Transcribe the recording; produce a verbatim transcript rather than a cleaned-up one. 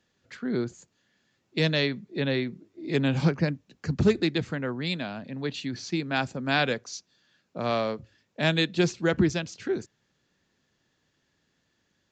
truth in a in a in a completely different arena in which you see mathematics, uh, and it just represents truth.